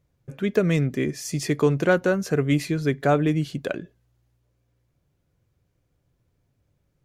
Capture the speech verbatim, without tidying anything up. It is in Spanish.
gratuitamente si se contratan servicios de cable digital.